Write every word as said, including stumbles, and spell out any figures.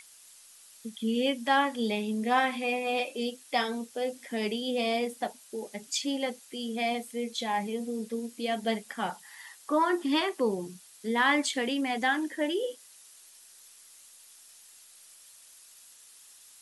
घेरदार लहंगा है, एक टांग पर खड़ी है, सबको अच्छी लगती है, फिर चाहे हो धूप या बरखा। कौन है वो? लाल छड़ी मैदान खड़ी।